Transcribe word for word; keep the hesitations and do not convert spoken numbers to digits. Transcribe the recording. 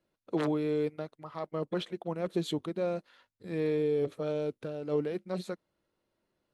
وانك ما ح- ما يبقاش ليك منافس وكده. إيه، فانت لو لقيت نفسك